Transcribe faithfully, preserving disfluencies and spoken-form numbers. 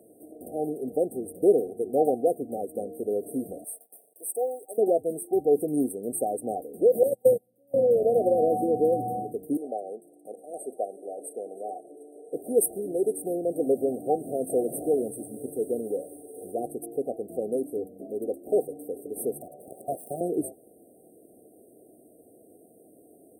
tiny inventors bitter that no one recognized them for their achievements. The story and the weapons were both amusing and size-mattering. With a keen mind and acid bomb glide standing out. The P S P made its name on delivering home console experiences you could take anywhere, and Ratchet's pick-up and play nature made it a perfect fit for the system. As far as